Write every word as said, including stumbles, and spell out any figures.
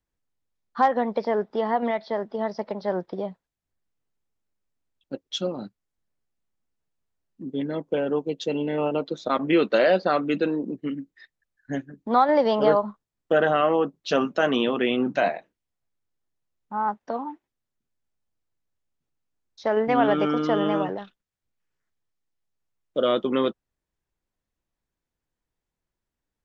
हर घंटे चलती है, हर मिनट चलती है, हर सेकंड चलती है। अच्छा, बिना पैरों के चलने वाला तो सांप भी होता है, सांप भी तो नॉन लिविंग है पर वो। पर हाँ, वो चलता नहीं है, वो रेंगता है। हाँ तो चलने वाला, देखो चलने हम्म। वाला। पर हाँ, तुमने